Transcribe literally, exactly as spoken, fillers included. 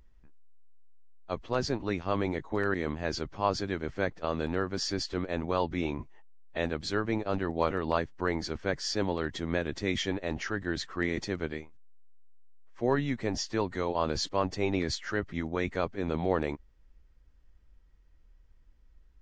A pleasantly humming aquarium has a positive effect on the nervous system and well-being, and observing underwater life brings effects similar to meditation and triggers creativity. For you can still go on a spontaneous trip. You wake up in the morning,